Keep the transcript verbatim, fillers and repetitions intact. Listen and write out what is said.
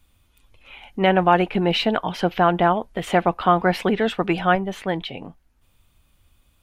Nanavati Commission also found out that several Congress leaders were behind this lynching.